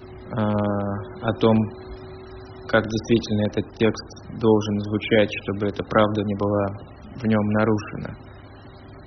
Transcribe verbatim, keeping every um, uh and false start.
о том, как действительно этот текст должен звучать, чтобы эта правда не была в нем нарушена.